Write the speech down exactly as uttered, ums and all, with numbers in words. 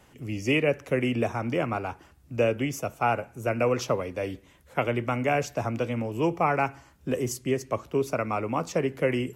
ویزې رد کړي. له همدې امله د دوی سفر ځنډول شوی دی. ښاغلي بنګاش د همدغه موضوع په اړه له اس پی اس پښتو سره معلومات شریک کړي.